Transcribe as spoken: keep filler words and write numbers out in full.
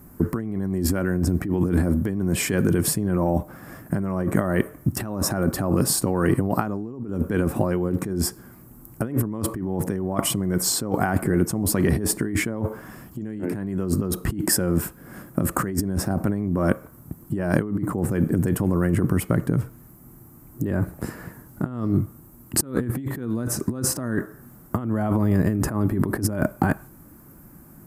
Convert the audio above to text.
bringing in these veterans and people that have been in the shit, that have seen it all. And they're like, all right, tell us how to tell this story. And we'll add a little bit of bit of Hollywood, because I think for most people, if they watch something that's so accurate, it's almost like a history show. You know, you right. kind of need those those peaks of of craziness happening. But yeah, it would be cool if they if they told the Ranger perspective. Yeah. Um, so if you could, let's let's start unraveling and, and telling people, because I, I